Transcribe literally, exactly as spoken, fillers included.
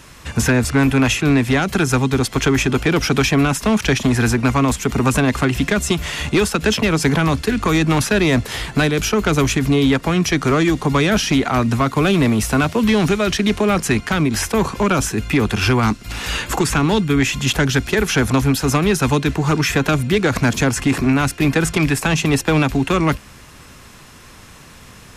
Ze względu na silny wiatr zawody rozpoczęły się dopiero przed osiemnastą. Wcześniej zrezygnowano z przeprowadzenia kwalifikacji i ostatecznie rozegrano tylko jedną serię. Najlepszy okazał się w niej Japończyk Ryu Kobayashi, a dwa kolejne miejsca na podium wywalczyli Polacy Kamil Stoch oraz Piotr Żyła. W Kusamo odbyły się dziś także pierwsze w nowym sezonie zawody Pucharu Świata w biegach narciarskich. Na sprinterskim dystansie niespełna półtora